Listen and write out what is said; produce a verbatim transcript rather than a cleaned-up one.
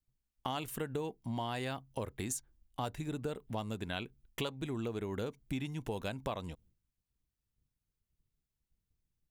Alfredo മായ Ortiz അധികൃതർ വന്നതിനാൽ ക്ലബ്ബിലുള്ളവരോട് പിരിഞ്ഞുപോകാൻ പറഞ്ഞു.